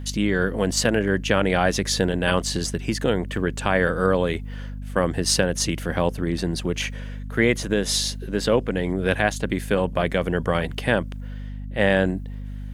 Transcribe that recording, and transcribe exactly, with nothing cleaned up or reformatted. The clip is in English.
This year, when Senator Johnny Isakson announces that he's going to retire early from his Senate seat for health reasons, which creates this this opening that has to be filled by Governor Brian Kemp. And